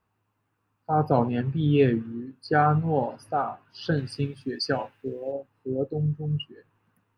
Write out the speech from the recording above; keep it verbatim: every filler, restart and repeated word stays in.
他早年毕业于嘉诺撒圣心学校和河东中学。